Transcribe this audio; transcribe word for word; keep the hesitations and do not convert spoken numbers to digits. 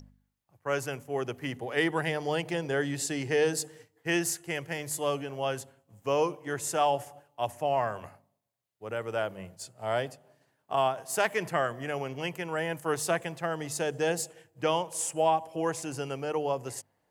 A president for the people. Abraham Lincoln, there you see his. His campaign slogan was, vote yourself a farm, whatever that means, all right? Uh, second term, you know, when Lincoln ran for a second term, he said this, don't swap horses in the middle of the